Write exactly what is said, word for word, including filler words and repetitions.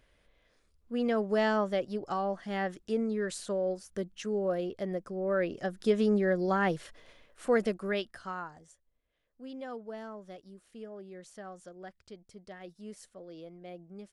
We know well that you all have in your souls the joy and the glory of giving your life for the great cause. We know well that you feel yourselves elected to die usefully and magnificently